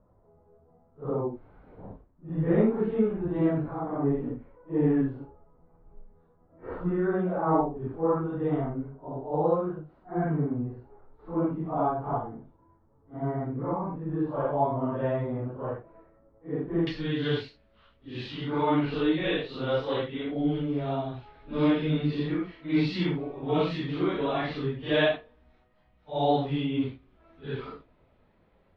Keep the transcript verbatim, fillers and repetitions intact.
So, the vanquishing the dam's confirmation is clearing out before the damned of all of its enemies twenty-five times. And you don't have to do this like all in one day, and it's like, it's basically just, you just keep going until you get it. So that's like the only, uh, the only thing you need to do. And you see, once you do it, you'll actually get all the, the